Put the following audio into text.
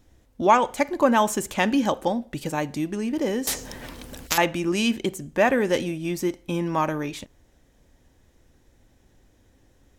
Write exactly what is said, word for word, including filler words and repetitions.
While technical analysis can be helpful, because I do believe it is, I believe it's better that you use it in moderation.